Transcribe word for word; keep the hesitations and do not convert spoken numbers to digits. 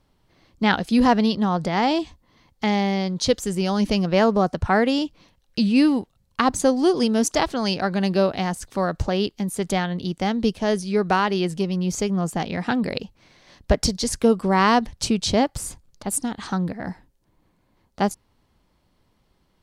Now, if you haven't eaten all day and chips is the only thing available at the party, you absolutely, most definitely are going to go ask for a plate and sit down and eat them because your body is giving you signals that you're hungry. But to just go grab two chips, that's not hunger. That's